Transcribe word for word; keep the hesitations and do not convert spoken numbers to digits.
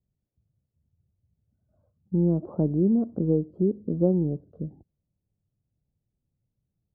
Необходимо зайти в заметки.